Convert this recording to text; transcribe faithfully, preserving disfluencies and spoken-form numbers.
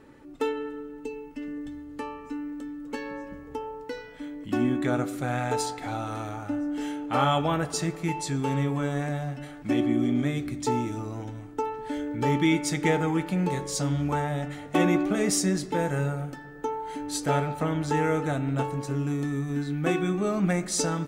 You got a fast car, I want a ticket to anywhere. Maybe we make a deal, maybe together we can get somewhere. Any place is better, starting from zero, got nothing to lose. Maybe we'll make some